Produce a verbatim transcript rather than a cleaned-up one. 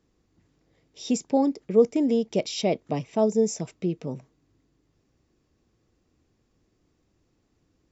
his post routinely gets shared by thousands of people